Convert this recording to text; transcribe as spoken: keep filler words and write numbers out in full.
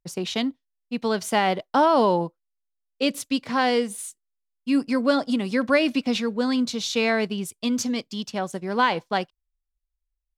conversation, people have said, oh, it's because you, you're will, you know, you're brave because you're willing to share these intimate details of your life. Like,